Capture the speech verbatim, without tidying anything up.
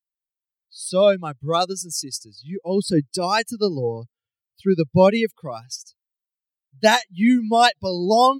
So, my brothers and sisters, you also died to the law through the body of Christ, that you might belong